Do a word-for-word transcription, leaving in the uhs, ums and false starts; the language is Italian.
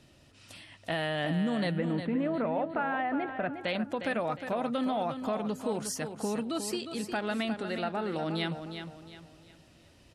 Eh, non è venuto in Europa, nel frattempo però accordo no, accordo forse, accordo sì, il Parlamento della Vallonia